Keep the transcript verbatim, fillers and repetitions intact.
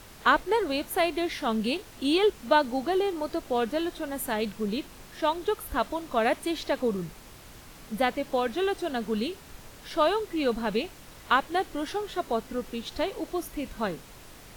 আপনার ওয়েবসাইটের সঙ্গে ইয়েল্প বা গুগলের মতো পর্যালোচনা সাইটগুলির সংযোগ স্থাপন করার চেষ্টা করুন, যাতে পর্যালোচনাগুলি স্বয়ংক্রিয়ভাবে আপনার প্রশংসাপত্র পৃষ্ঠায় উপস্থিত হয়।